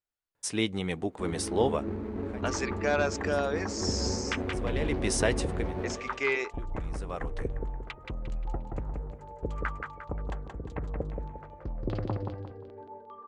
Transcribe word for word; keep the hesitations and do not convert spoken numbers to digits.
Последними буквами слова acercarás cada vez, позволяли писать в комментариях es que, que... любые завороты.